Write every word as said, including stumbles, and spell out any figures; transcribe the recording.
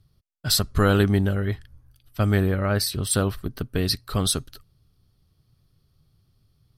As a preliminary, familiarize yourself with the basic concept.